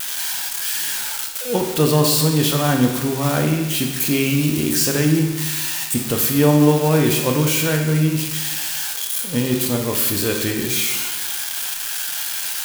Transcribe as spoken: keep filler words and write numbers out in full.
Ott az asszony és a lányok ruhái, csipkéi, ékszerei, itt a fiam lova és adósságai, itt meg a fizetés.